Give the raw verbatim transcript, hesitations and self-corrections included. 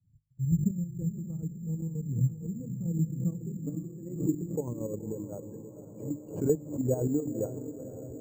Yeteneği daha güzel olabilir. Oyunun sahnesi kalsaydı bence seneye kesin puan alabilirlerdi. Çünkü süreç ilerliyor yani.